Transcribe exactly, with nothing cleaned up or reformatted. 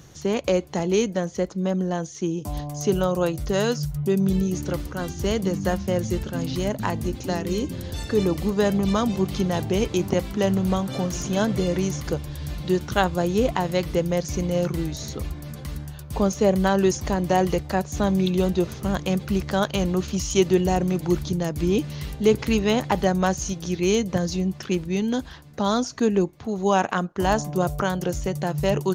est allé dans cette même lancée. Selon Reuters, le ministre français des Affaires étrangères a déclaré que le gouvernement burkinabé était pleinement conscient des risques de travailler avec des mercenaires russes. Concernant le scandale des quatre cents millions de francs impliquant un officier de l'armée burkinabé, l'écrivain Adama Sigiré, dans une tribune, pense que le pouvoir en place doit prendre cette affaire au